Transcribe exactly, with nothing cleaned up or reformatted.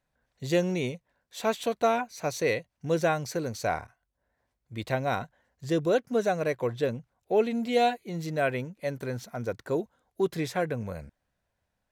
जोंनि शाश्वतआ सासे मोजां सोलोंसा। बिथाङा जोबोद मोजां रेकर्डजों अल इन्डिया इन्जिनियारिं एन्ट्रेन्स आनजादखौ उथ्रिसारदोंमोन।